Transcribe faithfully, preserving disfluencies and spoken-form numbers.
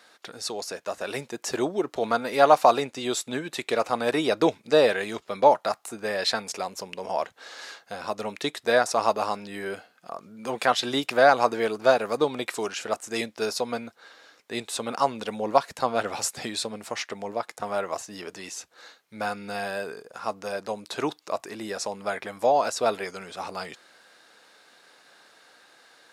så sätt att, eller inte tror på, men i alla fall inte just nu tycker att han är redo. Det är det ju uppenbart att det är känslan som de har. Hade de tyckt det så hade han ju, ja, de kanske likväl hade velat värva Dominik Furch, för att det är ju inte som en det är inte som en andra målvakt han värvas, det är ju som en första målvakt han värvas givetvis. Men eh, hade de trott att Eliasson verkligen var S H L-redo nu så hade han ju